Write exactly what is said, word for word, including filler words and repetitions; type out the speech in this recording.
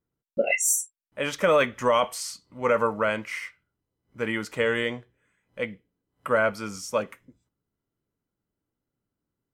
Nice. And just kind of like drops whatever wrench that he was carrying and grabs his like